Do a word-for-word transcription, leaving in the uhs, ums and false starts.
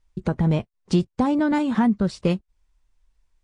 たため、実体のない藩として、